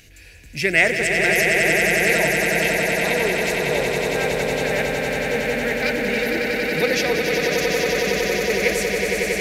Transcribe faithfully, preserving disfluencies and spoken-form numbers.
genéricas, começam a mercado livre, vou deixar o